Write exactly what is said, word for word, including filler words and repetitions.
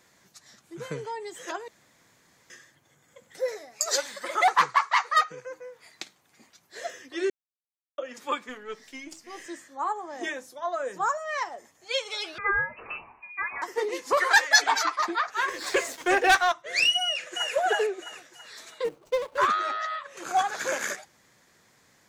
We didn't go in his stomach. You didn't oh, you fucking rookie. You're supposed to swallow it. Yeah, swallow it. Swallow it. Just spit it out.